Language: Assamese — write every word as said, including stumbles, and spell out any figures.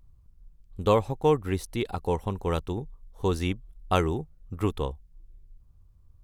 দৰ্শকৰ দৃষ্টি আকৰ্ষণ কৰাটো সজীৱ আৰু দ্ৰুত।